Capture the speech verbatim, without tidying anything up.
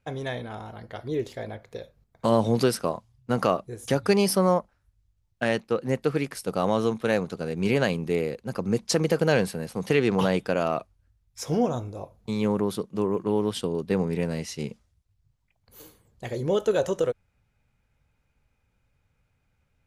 あ、見ないな。なんか見る機会なくて。ああ、本当ですか。なんかですね。逆にその、えっと、ネットフリックスとかアマゾンプライムとかで見れないんで、なんかめっちゃ見たくなるんですよね。そのテレビもなあ、いから、そうなんだ。金曜ロードショー、ロロードショーでも見れないし。なんか妹がトトロ